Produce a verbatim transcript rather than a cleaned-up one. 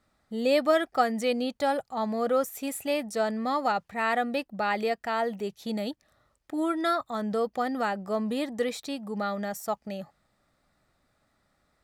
Labour congenital अमोरोसिसले जन्म वा प्रारम्भिक बाल्यकालदेखि नै पूर्ण अन्धोपन वा गम्भीर दृष्टि गुमाउन सक्ने हो।